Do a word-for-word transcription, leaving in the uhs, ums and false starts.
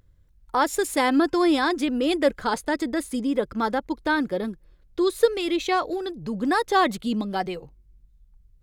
अस सैह्मत होए आं जे में दरखास्ता च दस्सी दी रकमा दा भुगतान करङ। तुस मेरे शा हून दुगना चार्ज की मंगा दे ओ?